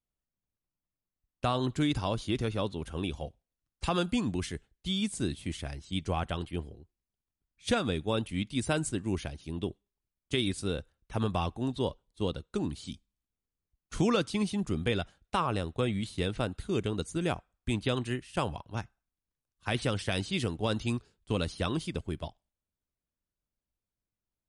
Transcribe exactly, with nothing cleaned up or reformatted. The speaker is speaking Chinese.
当追逃协调小组成立后，他们并不是第一次去陕西抓张军红。汕尾公安局第三次入陕行动，这一次他们把工作做得更细。除了精心准备了大量关于嫌犯特征的资料并将之上网外，还向陕西省公安厅做了详细的汇报。